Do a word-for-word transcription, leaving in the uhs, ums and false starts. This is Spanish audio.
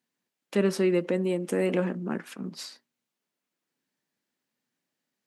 pero soy dependiente de los smartphones.